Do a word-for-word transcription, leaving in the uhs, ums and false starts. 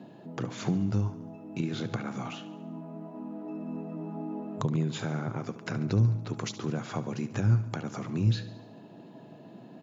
profundo y reparador. Comienza adoptando tu postura favorita para dormir